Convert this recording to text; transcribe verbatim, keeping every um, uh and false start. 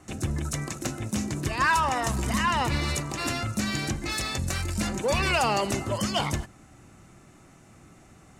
Ciao, ciao. Ancora, ancora.